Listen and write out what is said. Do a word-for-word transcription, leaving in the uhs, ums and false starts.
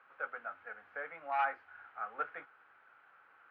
They've been, they've been saving lives, uh, lifting